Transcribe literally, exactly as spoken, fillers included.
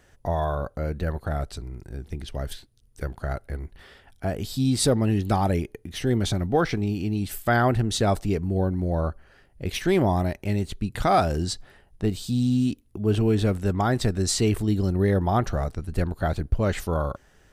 are uh, Democrats, and I think his wife's Democrat, and uh, he's someone who's not a extremist on abortion, he, and he found himself to get more and more extreme on it, and it's because that he was always of the mindset, the safe, legal, and rare mantra that the Democrats had pushed for our